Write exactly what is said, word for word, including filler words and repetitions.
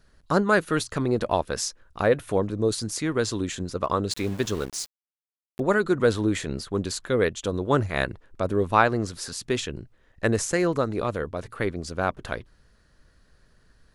On my first coming into office, I had formed the most sincere resolutions of honesty and vigilance. But what are good resolutions when discouraged on the one hand by the revilings of suspicion, and assailed on the other by the cravings of appetite?